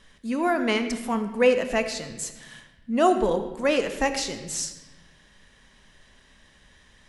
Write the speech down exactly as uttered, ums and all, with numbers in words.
You are meant to form great affections, noble, great affections.